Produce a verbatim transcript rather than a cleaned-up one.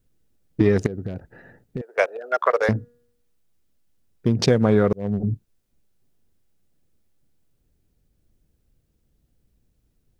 Sí, es Edgar. Edgar, ya me acordé. Pinche mayordomo.